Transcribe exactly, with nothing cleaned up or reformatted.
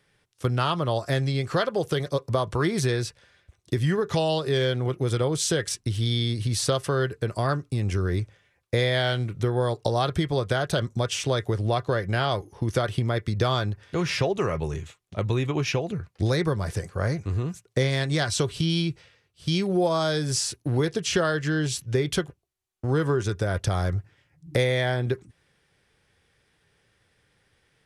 phenomenal. And the incredible thing about Brees is, if you recall, in what was it, oh six, he he suffered an arm injury, and there were a lot of people at that time, much like with Luck right now, who thought he might be done. It was shoulder, I believe. I believe it was shoulder. Labrum, I think, right? Mm-hmm. And yeah, so he he was with the Chargers. They took Rivers at that time, and